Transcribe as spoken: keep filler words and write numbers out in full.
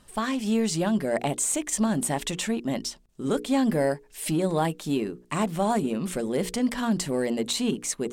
Five years younger at six months after treatment. Look younger, feel like you. Add volume for lift and contour in the cheeks with